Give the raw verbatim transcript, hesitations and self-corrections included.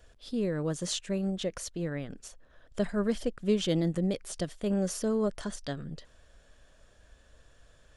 Here was a strange experience, the horrific vision in the midst of things so accustomed.